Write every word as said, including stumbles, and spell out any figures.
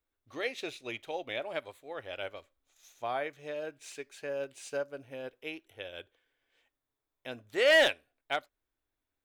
graciously told me, I don't have a four head, I have a five head, six head, seven head, eight head. And then, after